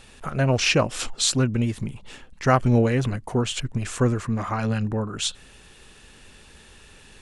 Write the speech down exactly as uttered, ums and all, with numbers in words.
A continental shelf slid beneath me, dropping away as my course took me further from the highland borders.